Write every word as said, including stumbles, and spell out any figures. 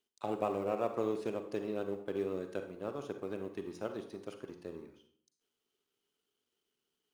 Al valorar la producción obtenida en un periodo determinado, se pueden utilizar distintos criterios.